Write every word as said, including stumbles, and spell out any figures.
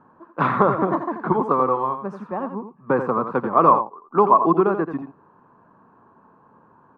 Comment ça va, Laura? Bah super, et vous? Bah ça va très bien. Alors, Laura, au-delà d'être une